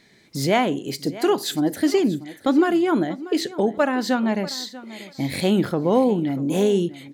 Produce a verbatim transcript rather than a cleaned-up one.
Zij is de trots van het gezin, want Marianne is operazangeres. En geen gewone, nee,